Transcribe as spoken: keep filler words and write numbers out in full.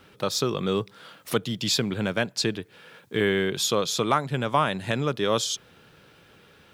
der sidder med, fordi de simpelthen er vant til det. Øh, så, så langt hen ad vejen handler det også